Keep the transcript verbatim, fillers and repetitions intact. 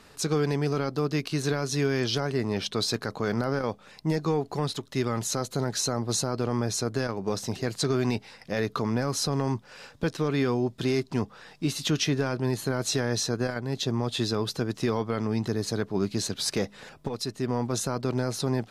Hercegovine Milorad Dodik izrazio je žaljenje što se, kako je naveo, njegov konstruktivan sastanak s ambasadorom S A D-a u Bosni i Hercegovini Erikom Nelsonom pretvorio u prijetnju, ističući da administracija S A D-a neće moći zaustaviti obranu interesa Republike Srpske. Podsjetimo, ambasador Nelson je